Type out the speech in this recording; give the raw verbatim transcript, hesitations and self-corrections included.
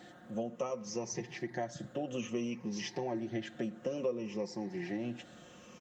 voltados a certificar se todos os veículos estão ali respeitando a legislação vigente.